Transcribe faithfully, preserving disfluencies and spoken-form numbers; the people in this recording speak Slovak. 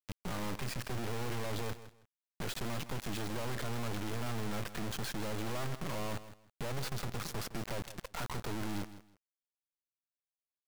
Ty si vtedy hovorila, že ešte máš pocit, že zďaleka nemáš vyhraný nad tým, čo si zažila. Ja by som sa to chcel spýtať, ako to vidí